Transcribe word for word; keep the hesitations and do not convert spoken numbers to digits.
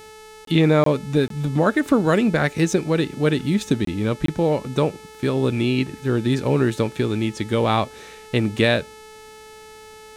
you know, the, the market for running back isn't what it what it used to be. You know, people don't feel the need, or these owners don't feel the need to go out and get